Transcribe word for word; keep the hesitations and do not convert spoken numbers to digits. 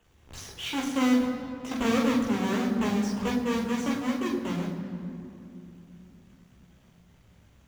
She said to be able to learn things quickly wasn't everything.